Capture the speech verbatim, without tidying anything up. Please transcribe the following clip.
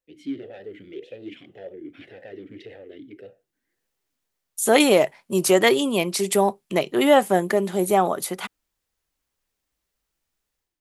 雨季的话就是每天一场暴雨，大概就是这样的一个。所以你觉得一年之中哪个月份更推荐我去探